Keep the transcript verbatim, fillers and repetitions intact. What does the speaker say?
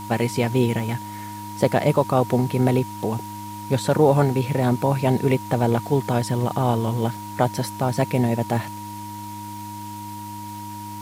värisiä viirejä sekä ekokaupunkimme lippua, jossa ruohonvihreän pohjan ylittävällä kultaisella aallolla ratsastaa säkenöivä tähti.